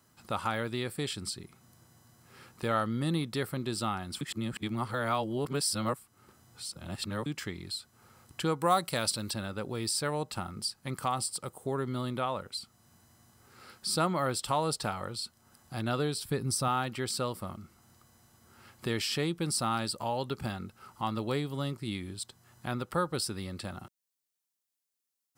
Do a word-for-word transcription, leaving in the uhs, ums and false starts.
the higher the efficiency. There are many different designs trees to a broadcast antenna that weighs several tons and costs a quarter million dollars. Some are as tall as towers, and others fit inside your cell phone. Their shape and size all depend on the wavelength used and the purpose of the antenna.